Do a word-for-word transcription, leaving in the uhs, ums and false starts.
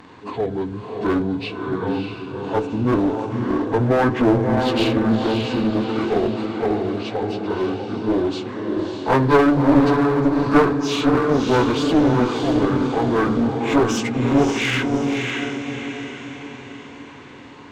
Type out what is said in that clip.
common things um, have the milk, and my job was to go through look it up on Saturday it was, and they would get to the point where they saw me coming and they would just rush